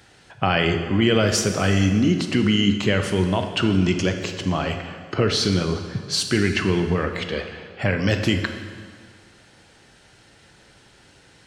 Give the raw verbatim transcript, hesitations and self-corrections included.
I realized that I need to be careful not to neglect my personal spiritual work, the Hermetic